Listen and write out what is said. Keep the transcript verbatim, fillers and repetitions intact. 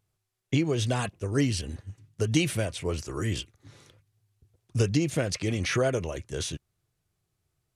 he was not the reason. The defense was the reason. The defense getting shredded like this